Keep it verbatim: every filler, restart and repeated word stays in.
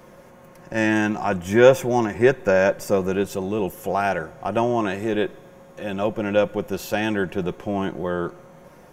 And I just want to hit that so that it's a little flatter. I don't want to hit it and open it up with the sander to the point where